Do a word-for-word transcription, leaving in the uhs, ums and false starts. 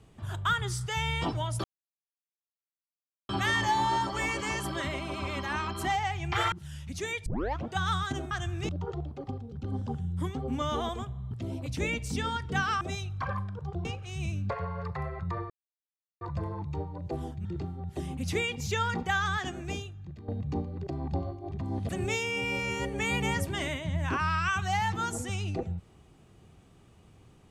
Understand what's the matter with this man? I'll tell you, mama, he treats your daughter better than me. Mama, he treats your daughter me. He treats your daughter me. The mean, meanest man I've ever seen.